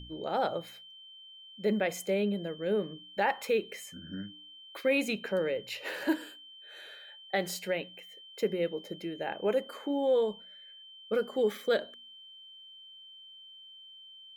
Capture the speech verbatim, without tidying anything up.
love than by staying in the room. That takes mm-hmm. crazy courage and strength to be able to do that. What a cool, what a cool flip.